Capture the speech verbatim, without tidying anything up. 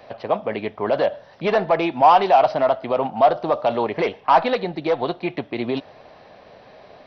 அமைச்சகம் வெளியிட்டுள்ளது. இதன்படி மாநில அரசு நடத்தி வரும் மருத்துவக் கல்லூரிகளில் அகில இந்திய ஒதுக்கீட்டு பிரிவில்